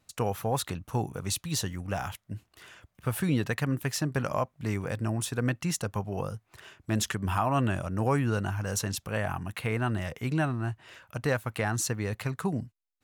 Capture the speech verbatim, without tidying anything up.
stor forskel på, hvad vi spiser juleaften. På Fyn, der kan man for eksempel opleve, at nogen sætter medister på bordet, mens københavnerne og nordjyderne har ladet sig inspirere af amerikanerne og englænderne, og derfor gerne serverer kalkun.